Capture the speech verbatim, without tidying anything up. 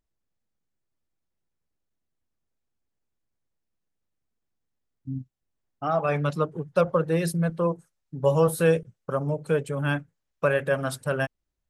हाँ भाई, मतलब उत्तर प्रदेश में तो बहुत से प्रमुख जो हैं पर्यटन स्थल हैं।